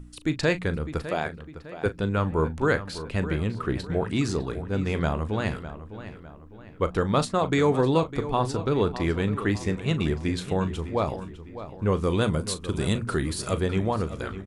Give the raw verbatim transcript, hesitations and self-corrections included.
be taken of the fact that the number of bricks can be increased more easily than the amount of land. But there must not be overlooked the possibility of increase in any of these forms of wealth, nor the limits to the increase of any one of them.